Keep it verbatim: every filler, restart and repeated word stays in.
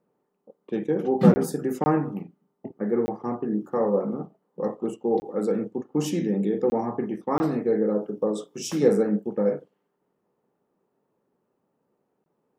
ठीक है, वो पहले से डिफाइंड है। अगर वहाँ पे लिखा हुआ है ना, तो आप उसको एज अ इनपुट खुशी देंगे तो वहाँ पे डिफाइन है कि अगर आपके पास खुशी एज अ इनपुट आए